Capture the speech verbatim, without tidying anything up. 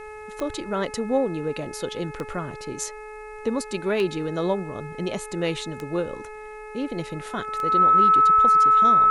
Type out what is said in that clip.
I've thought it right to warn you against such improprieties. They must degrade you in the long run in the estimation of the world, even if in fact they do not lead you to positive harm.